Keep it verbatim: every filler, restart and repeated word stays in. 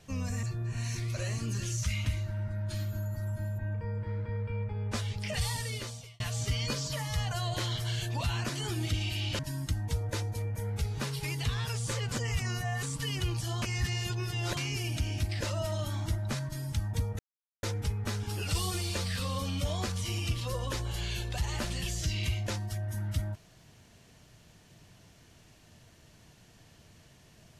prendersi. Credi sia sincero, guardami. Fidarsi dell'istinto, il mio amico. L'unico motivo, perdersi.